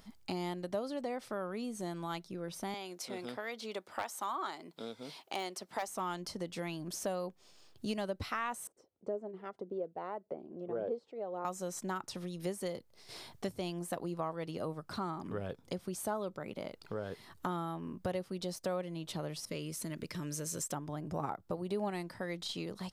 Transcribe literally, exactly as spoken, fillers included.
And those are there for a reason, like you were saying, to mm-hmm. encourage you to press on mm-hmm. and to press on to the dream. So, you know, the past doesn't have to be a bad thing. You know, right. history allows us not to revisit the things that we've already overcome. Right. If we celebrate it. Right. Um, but if we just throw it in each other's face, and it becomes as a stumbling block. But we do want to encourage you, like,